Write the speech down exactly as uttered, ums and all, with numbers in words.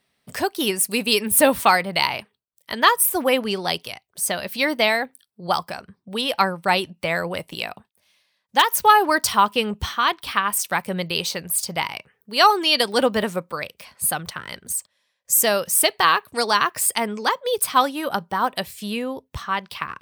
cookies we've eaten so far today. And that's the way we like it. So if you're there, welcome. We are right there with you. That's why we're talking podcast recommendations today. We all need a little bit of a break sometimes. So sit back, relax, and let me tell you about a few podcasts.